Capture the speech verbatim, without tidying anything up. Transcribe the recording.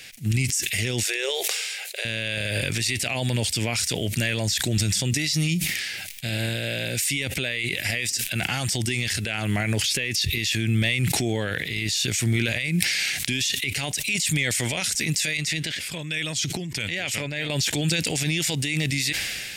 niet heel veel. Uh, we zitten allemaal nog te wachten op Nederlandse content van Disney. Uh, Viaplay heeft een aantal dingen gedaan, maar nog steeds is hun main core is uh, Formule één. Dus ik had iets meer verwacht in tweeëntwintig. Vooral Nederlandse content. Ja, vooral Nederlandse content. Of in ieder geval dingen die ze...